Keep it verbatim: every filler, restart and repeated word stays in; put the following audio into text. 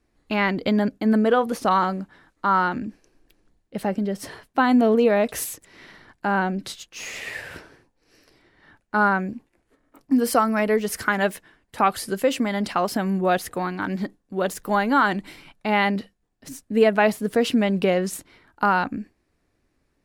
And in the, in the middle of the song, um, if I can just find the lyrics, um, um, the songwriter just kind of talks to the fisherman and tells him what's going on, what's going on. And the advice the fisherman gives, um,